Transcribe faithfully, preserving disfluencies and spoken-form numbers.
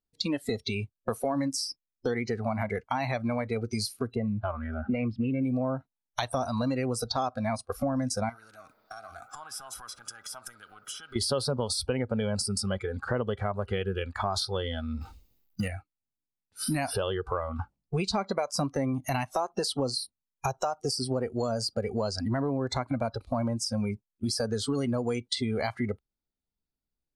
fifteen to fifty, performance thirty to one hundred. I have no idea what these freaking names mean anymore. I thought unlimited was the top, and now it's performance, and I really don't. I don't know. Only Salesforce can take something that would should be so simple, spinning up a new instance and make it incredibly complicated and costly and yeah, now, failure prone. We talked about something, and I thought this was. I thought this is what it was, but it wasn't. Remember when we were talking about deployments, and we we said there's really no way to after you. De-